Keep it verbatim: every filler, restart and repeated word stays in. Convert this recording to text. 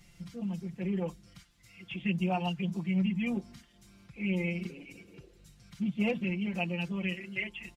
insomma in questo periodo ci sentivamo anche un pochino di più, e mi chiese, io da allenatore Lecce